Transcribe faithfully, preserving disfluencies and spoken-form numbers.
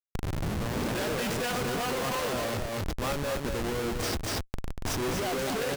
My neck of the woods.